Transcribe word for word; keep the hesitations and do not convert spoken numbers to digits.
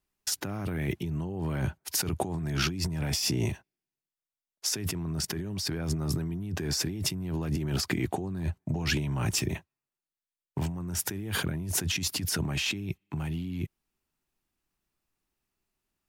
старое и новое в церковной жизни России. С этим монастырем связано знаменитое Сретение Владимирской иконы Божьей Матери. В монастыре хранится частица мощей Марии